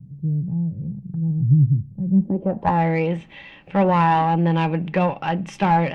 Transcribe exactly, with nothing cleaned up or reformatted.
Dear Diary. I guess I kept diaries for a while, and then I would go, I'd start